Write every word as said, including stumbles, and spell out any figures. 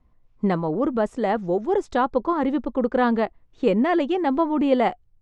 நம்ம ஊர் பஸ்ல ஒவ்வொரு ஸ்டாப்புக்கும் அறிவிப்பு குடுக்கறாங்க. என்னாலயே நம்ப முடியல.